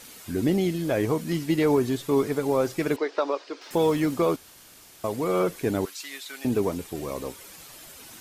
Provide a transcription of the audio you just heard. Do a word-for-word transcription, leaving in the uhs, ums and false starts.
Luminil. I hope this video was useful. If it was, give it a quick thumb up before you go to our work, and I will see you soon in the wonderful world of